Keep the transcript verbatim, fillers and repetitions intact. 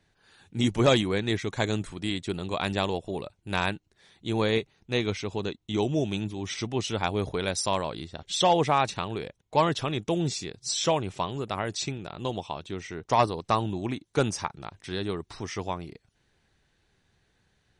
你不要以为那时候开垦土地就能够安家落户了，难，因为那个时候的游牧民族时不时还会回来骚扰一下，烧杀抢掠，光是抢你东西，烧你房子的还是轻的，弄不好就是抓走当奴隶，更惨的直接就是曝尸荒野。